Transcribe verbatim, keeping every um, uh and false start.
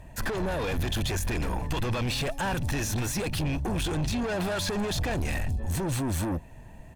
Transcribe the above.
Doskonałe wyczucie stylu. Podoba mi się artyzm, z jakim urządziła wasze mieszkanie. www